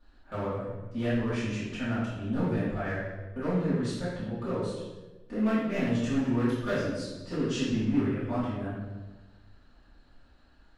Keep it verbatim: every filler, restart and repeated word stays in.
However, the apparition should turn out to be no vampire, but only a respectable ghost. They might manage to endure its presence till it should be weary of haunting them.